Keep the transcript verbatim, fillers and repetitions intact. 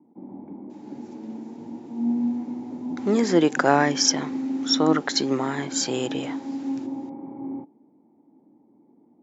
Не зарекайся. сорок седьмая серия.